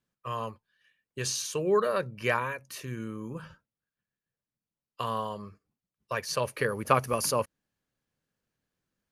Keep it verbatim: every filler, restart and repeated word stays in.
Um, you sorta got to um, like self-care, we talked about self